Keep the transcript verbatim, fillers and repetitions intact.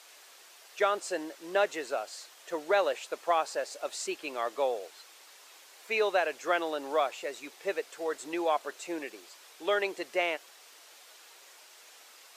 Johnson nudges us to relish the process of seeking our goals. Feel that adrenaline rush as you pivot towards new opportunities, learning to dance.